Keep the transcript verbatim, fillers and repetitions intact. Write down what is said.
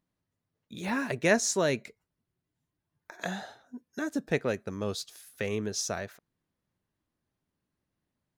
Yeah, I guess like uh, not to pick like the most famous sci-fi.